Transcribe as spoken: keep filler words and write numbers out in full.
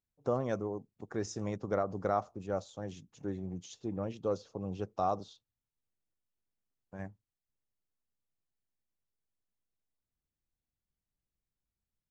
montanha do, do crescimento gra- do gráfico de ações de dois mil e vinte, trilhões de dólares que foram injetados, né?